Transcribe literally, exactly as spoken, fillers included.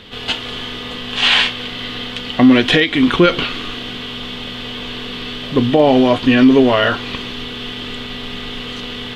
I'm going to take and clip the ball off the end of the wire.